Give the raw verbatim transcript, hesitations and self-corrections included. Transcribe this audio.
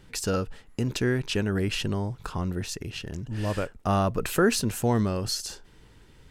of intergenerational conversation. Love it. Uh, but first and foremost,